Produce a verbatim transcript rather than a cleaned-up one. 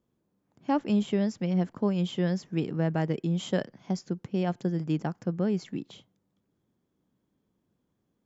health insurance may have co insurance rate whereby the insured has to pay after the deductible is reached